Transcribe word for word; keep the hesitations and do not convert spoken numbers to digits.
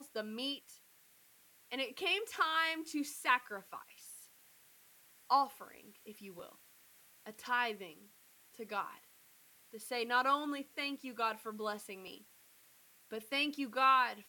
the meat, and it came time to sacrifice, offering, if you will, a tithing to God, to say not only thank you, God, for blessing me, but thank you, God,